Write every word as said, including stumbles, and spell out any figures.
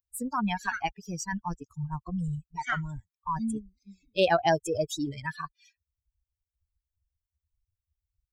ซึ่งตอนนี้ค่ะแอปพลิเคชัน Audit ของเราก็มีแบบประเมิน Audit A L L J I T เลยนะคะ